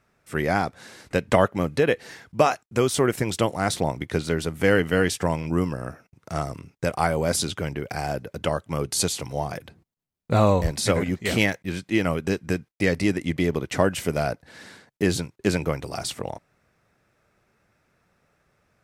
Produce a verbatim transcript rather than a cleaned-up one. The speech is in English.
free app, that dark mode did it. But those sort of things don't last long because there's a very, very strong rumor um, that iOS is going to add a dark mode system-wide. Oh, and so okay. you yeah. can't, you know, the, the the idea that you'd be able to charge for that isn't isn't going to last for long.